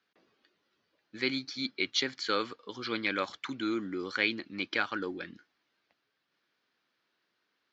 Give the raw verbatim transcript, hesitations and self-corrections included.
Veliký et Chevtsov rejoignent alors tous deux le Rhein-Neckar Löwen.